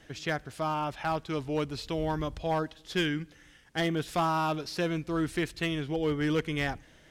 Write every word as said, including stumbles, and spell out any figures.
Chapter five, How to Avoid the Storm, Part two. Amos five, seven through fifteen is what we'll be looking at.